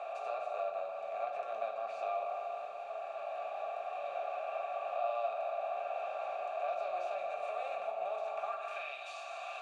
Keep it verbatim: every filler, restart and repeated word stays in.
stuff that uh, you're not going to have enough salad.